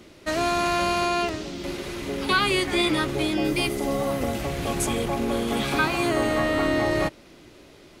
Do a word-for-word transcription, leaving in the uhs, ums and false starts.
Higher than I've been before, you take me higher.